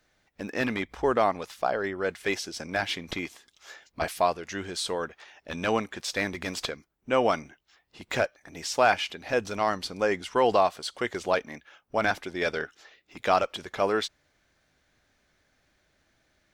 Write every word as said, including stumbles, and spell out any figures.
And the enemy poured on with fiery red faces and gnashing teeth. My father drew his sword, and no one could stand against him. No one! He cut and he slashed, and heads and arms and legs rolled off as quick as lightning, one after the other. He got up to the colors.